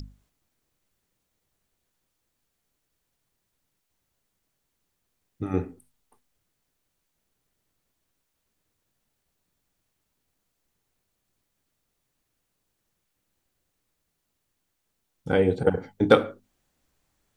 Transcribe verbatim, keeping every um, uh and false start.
مم. ايوه تمام. انت